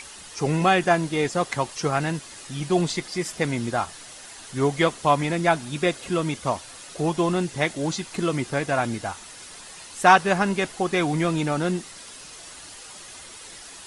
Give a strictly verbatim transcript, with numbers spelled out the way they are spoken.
종말 단계에서 격추하는 이동식 시스템입니다. 요격 범위는 약 이백 킬로미터, 고도는 백오십 킬로미터에 달합니다. 사드 한 개 포대 운영 인원은